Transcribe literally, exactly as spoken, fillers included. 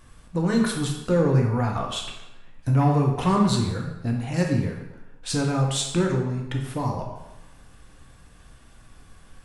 The lynx was thoroughly aroused, and although clumsier and heavier, set out sturdily to follow.